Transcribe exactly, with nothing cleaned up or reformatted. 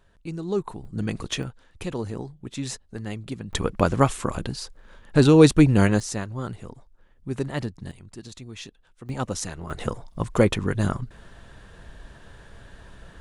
In the local nomenclature, Kettle Hill, which is the name given to it by the Rough Riders, has always been known as San Juan Hill, with an added name to distinguish it from the other San Juan Hill of greater renown.